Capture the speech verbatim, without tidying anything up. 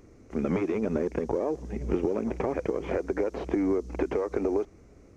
from the meeting, and they think, well, he was willing to talk to us. Had the guts to uh, to talk and to listen.